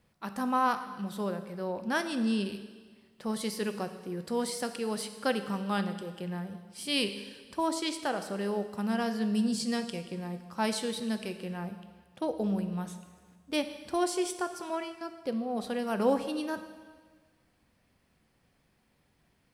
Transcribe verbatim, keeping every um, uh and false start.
頭もそうだけど、何に投資するかっていう投資先をしっかり考えなきゃいけないし、投資したらそれを必ず身にしなきゃいけない、回収しなきゃいけないと思います。で、投資したつもりになってもそれが浪費になって